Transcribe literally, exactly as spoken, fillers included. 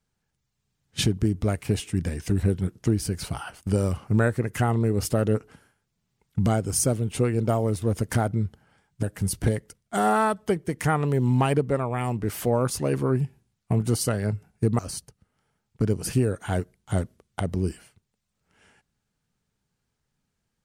should be Black History Day, three sixty-five. The American economy was started by the seven trillion dollars worth of cotton Americans picked. I think the economy might have been around before slavery. I'm just saying it must, but it was here, I I, I believe.